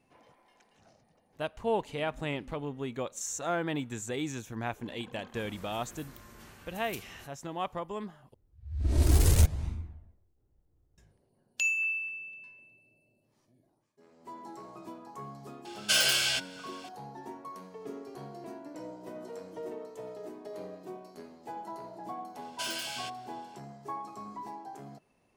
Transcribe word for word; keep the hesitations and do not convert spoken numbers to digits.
That poor cow plant probably got so many diseases from having to eat that dirty bastard. But hey, that's not my problem.